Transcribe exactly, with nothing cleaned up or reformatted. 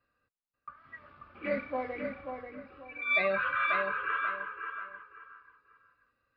Fail, fail, fail, fail.